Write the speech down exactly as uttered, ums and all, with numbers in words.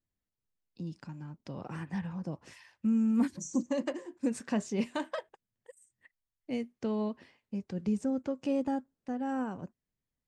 いいかなと。あ、なるほど。うーん、まあ難しい。えっと、えっと、リゾート系だったら、